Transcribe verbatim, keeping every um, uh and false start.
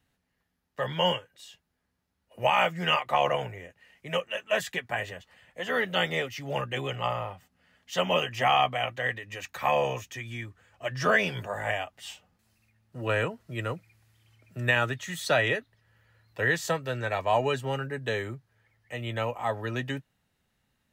for months. Why have you not caught on yet? You know, let, let's get past this. Is there anything else you want to do in life? Some other job out there that just calls to you? A dream, perhaps? Well, you know, now that you say it, there is something that I've always wanted to do. And, you know, I really do